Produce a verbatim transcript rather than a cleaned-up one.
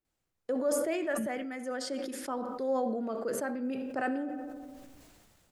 Eu gostei da série, mas eu achei que faltou alguma coisa, sabe? Me- Pra mim,